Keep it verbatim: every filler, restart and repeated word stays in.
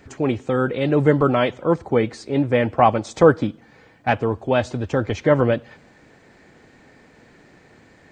twenty-third and November ninth earthquakes in Van Province, Turkey, at the request of the Turkish government.